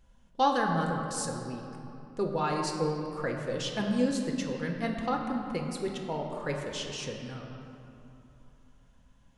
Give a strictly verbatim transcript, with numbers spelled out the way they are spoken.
While their mother was so weak, the wise old crayfish amused the children and taught them things which all crayfishes should know.